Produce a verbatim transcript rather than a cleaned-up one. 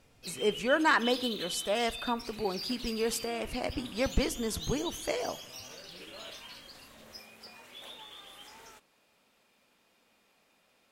If you're not making your staff comfortable and keeping your staff happy, your business will fail.